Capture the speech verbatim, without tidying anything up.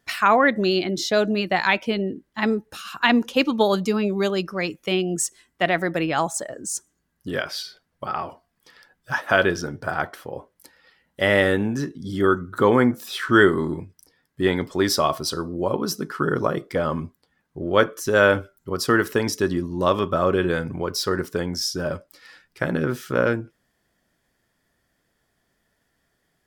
powered me and showed me that I can, I'm, I'm capable of doing really great things that everybody else is. Yes. Wow. That is impactful. And you're going through being a police officer. What was the career like? Um, what, uh, what sort of things did you love about it? And what sort of things, uh, kind of, uh,